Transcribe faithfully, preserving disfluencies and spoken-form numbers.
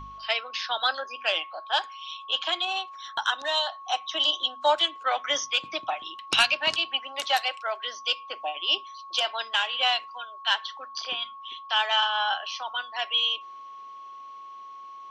এবং সমান অধিকারের কথা, এখানে আমরা অ্যাকচুয়ালি ইম্পর্টেন্ট প্রগ্রেস দেখতে পারি, ভাগে ভাগে বিভিন্ন জায়গায় প্রগ্রেস দেখতে পারি। যেমন নারীরা এখন কাজ করছেন, তারা সমানভাবে